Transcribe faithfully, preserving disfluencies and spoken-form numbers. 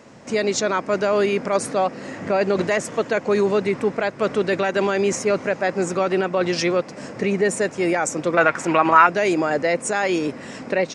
Tijanića napadao i prosto kao jednog despota koji uvodi tu pretplatu da gledamo emisije od pre petnaest godina, Bolji život trideset, jer ja sam to gledala kad sam bila mlada i moja deca i treća